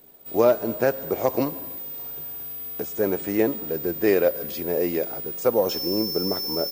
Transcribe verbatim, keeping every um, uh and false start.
وانتهت بحكم استئنافيا لدى الدائرة الجنائية عدد سبعة وعشرين بالمحكمة